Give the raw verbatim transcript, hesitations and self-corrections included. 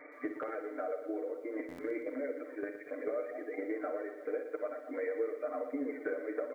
siit kahe linnale kuuluva kinnistu õige mõjutab, siis Eksami Larski tegi linnavalitsusele ettepaneku meie Võru tänava kinnistu ja mõisa